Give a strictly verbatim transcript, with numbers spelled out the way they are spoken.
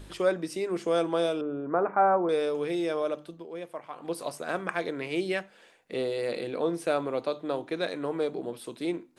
شويه البسين وشويه الميه المالحه و- وهي ولا بتطبخ وهي فرحانه. بص اصل اهم حاجه ان هي آه، الانثى مراتاتنا وكده ان هم يبقوا مبسوطين